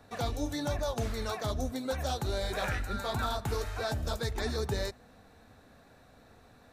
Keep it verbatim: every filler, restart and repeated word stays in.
Rouvi nan ka rouvi nan ka rouvi met sa red. Une femme à blood clot avec elle yo dead.